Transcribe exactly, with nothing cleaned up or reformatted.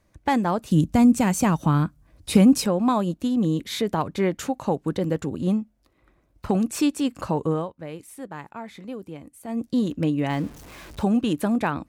半导体单价下滑，全球贸易低迷是导致出口不振的主因。同期进口额为 四百二十六点三亿美元，同比增长